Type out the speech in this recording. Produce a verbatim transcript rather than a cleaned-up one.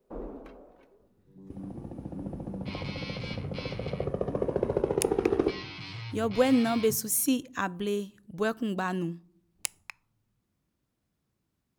Yo bue no besusi able bue kungbanu.